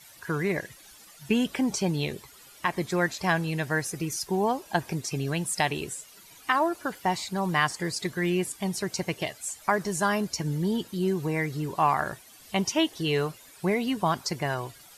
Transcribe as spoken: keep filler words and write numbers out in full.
Career. Be continued at the Georgetown University School of Continuing Studies. Our professional master's degrees and certificates are designed to meet you where you are and take you where you want to go.